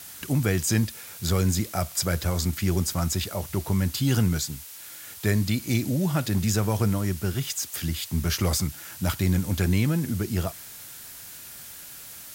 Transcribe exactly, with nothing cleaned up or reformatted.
Umwelt sind, sollen sie ab zweitausendvierundzwanzig auch dokumentieren müssen. Denn die E U hat in dieser Woche neue Berichtspflichten beschlossen, nach denen Unternehmen über ihre